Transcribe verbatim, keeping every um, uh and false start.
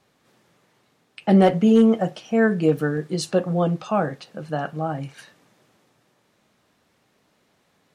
and that being a caregiver is but one part of that life.